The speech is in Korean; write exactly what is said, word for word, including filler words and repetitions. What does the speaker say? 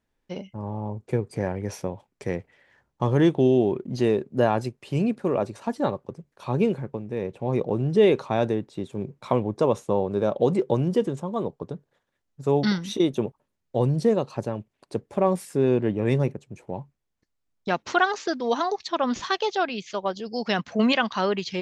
네. 아, 오케이, 오케이, 알겠어. 오케이. 아, 그리고 이제 나 아직 비행기표를 아직 사진 않았거든? 가긴 갈 건데 정확히 언제 가야 될지 좀 감을 못 잡았어. 근데 내가 어디, 언제든 상관없거든? 그래서 응. 혹시 좀 언제가 가장 진짜 프랑스를 여행하기가 좀 좋아? 야, 프랑스도 한국처럼 사계절이 있어가지고 그냥 봄이랑 가을이 제일